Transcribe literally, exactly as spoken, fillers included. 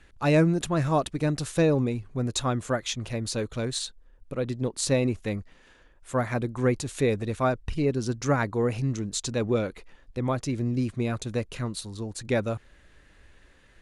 I own that my heart began to fail me when the time for action came so close, but I did not say anything, for I had a greater fear that if I appeared as a drag or a hindrance to their work, they might even leave me out of their counsels altogether.